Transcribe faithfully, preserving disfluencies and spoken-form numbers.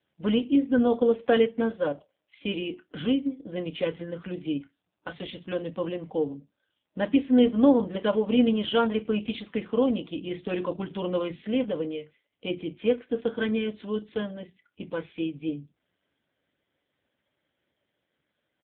были изданы около ста лет назад в серии «Жизнь замечательных людей», осуществленной Павленковым, написанные в новом для того времени жанре поэтической хроники и историко-культурного исследования. Эти тексты сохраняют свою ценность и по сей день.